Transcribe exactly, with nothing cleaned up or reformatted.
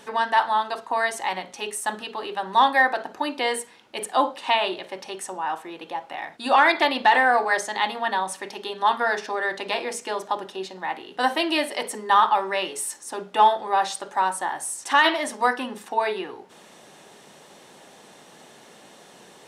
one that long, of course, and it takes some people even longer, but the point is, it's okay if it takes a while for you to get there. You aren't any better or worse than anyone else for taking longer or shorter to get your skills publication ready. But the thing is, it's not a race, so don't rush the process. Time is working for you.